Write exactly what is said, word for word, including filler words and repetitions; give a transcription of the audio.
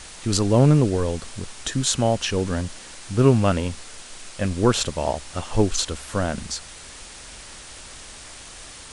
He was alone in the world with two small children, little money, and worst of all, a host of friends.